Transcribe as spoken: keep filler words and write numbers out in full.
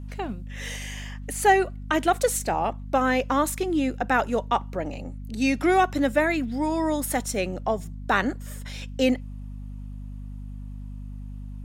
Come. So I'd love to start by asking you about your upbringing. You grew up in a very rural setting of Banff in